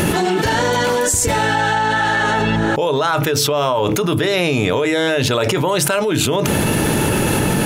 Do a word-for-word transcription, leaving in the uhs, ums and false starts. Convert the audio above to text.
Olá, pessoal, tudo bem? Oi, Ângela, que bom estarmos juntos.